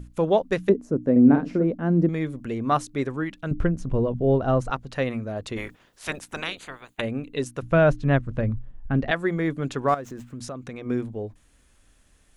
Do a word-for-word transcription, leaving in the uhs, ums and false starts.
For what befits a thing naturally and immovably must be the root and principle of all else appertaining thereto, since the nature of a thing is the first in everything, and every movement arises from something immovable.